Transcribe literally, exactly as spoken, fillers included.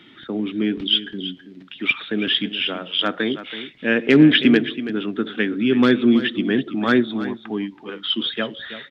são os meses que, que os recém-nascidos já, já têm. É um investimento na Junta de Freguesia, mais um investimento, mais um apoio social